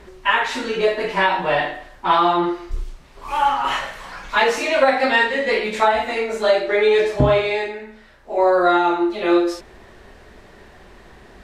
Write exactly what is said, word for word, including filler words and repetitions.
actually get the cat wet. Um, uh, I've seen it recommended that you try things like bringing a toy in, or um, you know,